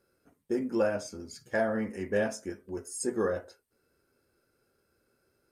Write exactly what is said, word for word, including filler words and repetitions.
Big glasses carrying a basket with cigarette.